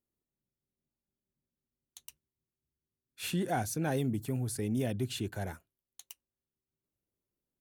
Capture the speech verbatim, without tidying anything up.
Shi'a suna yin bikin Hussainiya duk shekara.